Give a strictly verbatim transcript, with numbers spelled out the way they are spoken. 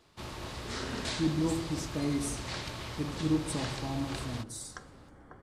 He broke his ties with groups of former friends.